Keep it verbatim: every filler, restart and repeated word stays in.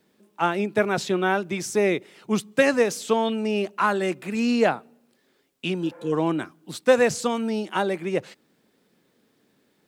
uh, internacional dice: ustedes son mi alegría y mi corona. Ustedes son mi alegría.